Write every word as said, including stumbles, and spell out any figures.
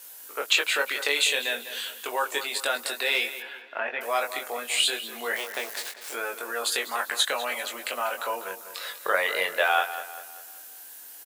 of Chip's reputation and the work that he's done to date, I think a lot of people are interested in where he thinks the, the real estate market's going as we come out of COVID. Right, and uh,